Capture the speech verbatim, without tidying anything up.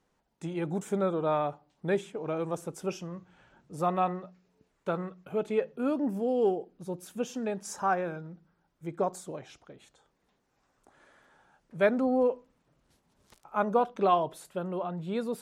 die ihr gut findet oder nicht oder irgendwas dazwischen, sondern dann hört ihr irgendwo so zwischen den Zeilen, wie Gott zu euch spricht. Wenn du an Gott glaubst, wenn du an Jesus